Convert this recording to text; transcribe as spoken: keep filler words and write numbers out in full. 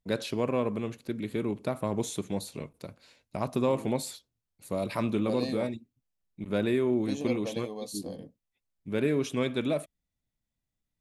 جاتش بره، ربنا مش كاتب لي خير وبتاع، فهبص في مصر وبتاع. قعدت ادور في مم. مصر، فالحمد لله برضو فاليو. يعني. فاليو مفيش وكل غير وشنايدر. فاليو بس تقريبا. فاليو وشنايدر لا،